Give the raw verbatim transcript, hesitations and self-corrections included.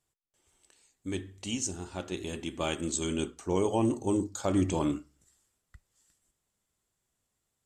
Mit dieser hatte er die beiden Söhne Pleuron und Kalydon.